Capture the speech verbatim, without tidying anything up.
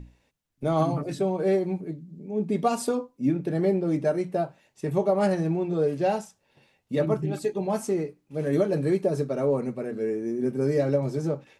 No, es un, eh, un tipazo y un tremendo guitarrista. Se enfoca más en el mundo del jazz. Y aparte no Ujú. sé cómo hace. Bueno, igual la entrevista va a ser para vos, no para él, pero el otro día hablamos de eso.